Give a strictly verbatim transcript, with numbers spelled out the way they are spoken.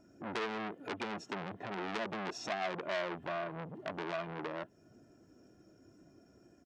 going against and kind of rubbing the side of, um, of the liner there.